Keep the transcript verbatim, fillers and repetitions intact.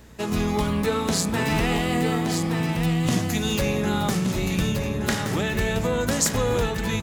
Everyone goes mad. You can lean on me whenever this world begins.